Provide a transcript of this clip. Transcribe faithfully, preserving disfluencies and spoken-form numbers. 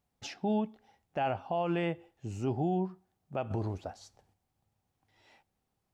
مشهود در حال ظهور و بروز است.